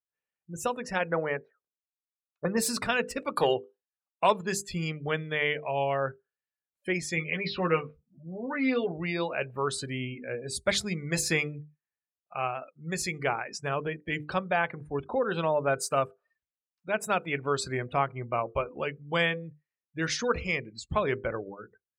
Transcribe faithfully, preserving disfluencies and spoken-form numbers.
And the Celtics had no answer. And this is kind of typical of this team when they are facing any sort of real, real adversity, especially missing uh, missing guys. Now, they, they've come back in fourth quarters and all of that stuff. That's not the adversity I'm talking about. But like when they're shorthanded, is probably a better word.